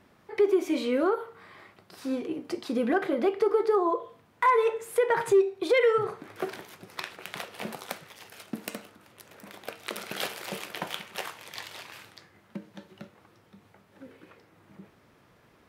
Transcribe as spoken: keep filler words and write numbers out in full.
P T C G O qui, qui débloque le deck Tokotoro. Allez, c'est parti, je l'ouvre.